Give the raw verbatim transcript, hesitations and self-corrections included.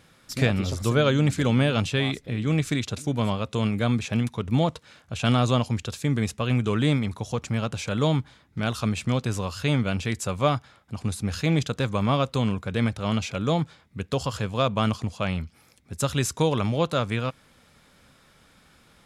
כן, אז דובר היוניפיל אומר, אנשי יוניפיל השתתפו במרתון גם בשנים קודמות. השנה הזו אנחנו משתתפים במספרים גדולים עם כוחות שמירת השלום, מעל חמש מאות אזרחים ואנשי צבא. אנחנו שמחים להשתתף במרתון ולקדם את רעיון השלום בתוך החברה בה אנחנו חיים. וצריך לזכור, למרות האווירה